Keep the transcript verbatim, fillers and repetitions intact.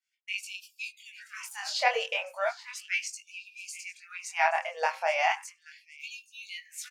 This is Shelley Ingram, who's based at the University of Louisiana in Lafayette.